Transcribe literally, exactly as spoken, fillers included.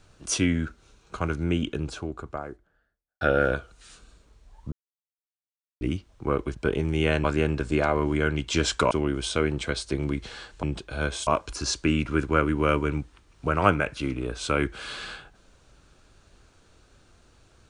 to kind of meet and talk about her work with, but in the end, by the end of the hour, we only just got the story was so interesting. We found her up to speed with where we were when when I met Julia. So